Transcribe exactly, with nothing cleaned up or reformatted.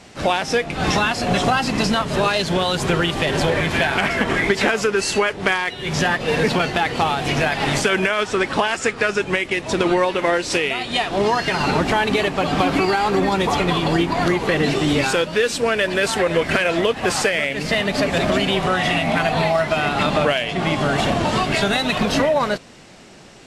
Classic? Classic. The Classic does not fly as well as the Refit, is what we found. Because so, of the swept back. Exactly, the swept back pods, exactly. So no, so the Classic doesn't make it to the world of R C. Not yet, we're working on it. We're trying to get it, but, but for round one, it's going to be re Refit as the... Uh, so this one and this one will kind of look the same. Look the same, except the three D version and kind of more of a, of a right. two D version. So then the control on this